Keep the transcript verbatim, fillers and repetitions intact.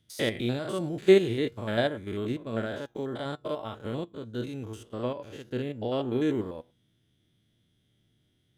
Settingan तो मुखेल म्हळ्यार विरोधी पंगडाच्या कोर्टांत तो आक्रमक पद्दतीन घुसतलो अशें तरेन बॉल वयर उडोवप.